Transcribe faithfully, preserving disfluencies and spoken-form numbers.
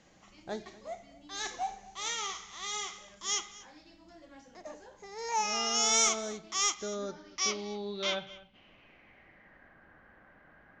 Ay. Ay, tortuga.